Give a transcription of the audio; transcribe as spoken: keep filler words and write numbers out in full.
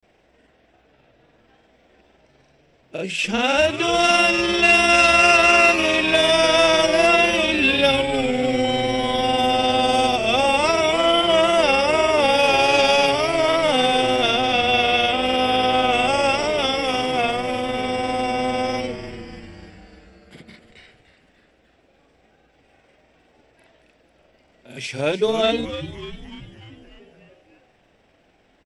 أشهد أن لا إله إلا الله أشهد أن